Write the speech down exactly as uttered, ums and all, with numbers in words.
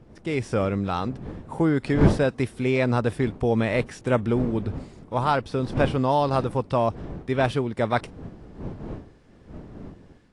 i Sörmland. Sjukhuset i Flen hade fyllt på med extra blod och Harpsunds personal hade fått ta diverse olika vacciner.